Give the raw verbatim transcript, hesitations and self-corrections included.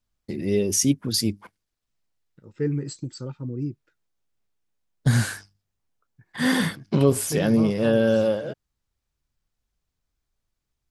إيه، سيكو سيكو. فيلم اسمه بصراحة مريب. بص تفكيرك غلط يعني خالص. آه